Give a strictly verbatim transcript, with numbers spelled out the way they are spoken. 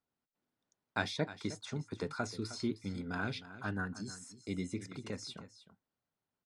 À chaque question peut être associée une image, un indice et des explications.